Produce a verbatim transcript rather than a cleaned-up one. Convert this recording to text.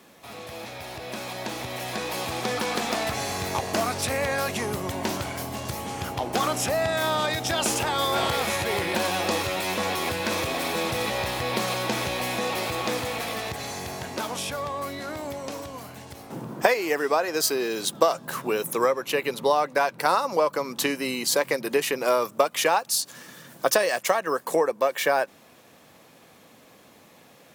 I wanna tell you, I wanna tell you just how I feel. And I will show you. Hey everybody, this is Buck with the rubber chickens blog dot com. Welcome to the second edition of Buckshots. I'll tell you, I tried to record a buckshot